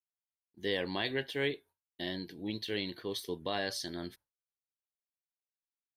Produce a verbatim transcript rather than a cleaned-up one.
They are migratory and winter in coastal bayous and unforest.